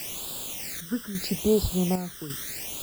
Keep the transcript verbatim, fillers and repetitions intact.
выключи песню нахуй